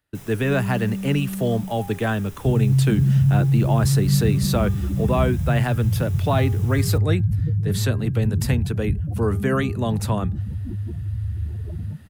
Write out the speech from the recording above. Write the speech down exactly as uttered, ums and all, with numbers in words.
that they've ever had in any form of the game, according to uh, the I C C. So although they haven't uh, played recently, they've certainly been the team to beat for a very long time.